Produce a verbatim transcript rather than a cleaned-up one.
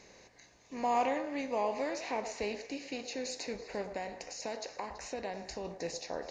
Modern revolvers have safety features to prevent such accidental discharges.